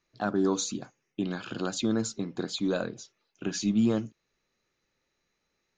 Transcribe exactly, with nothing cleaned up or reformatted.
a Beocia en las relaciones entre ciudades, recibían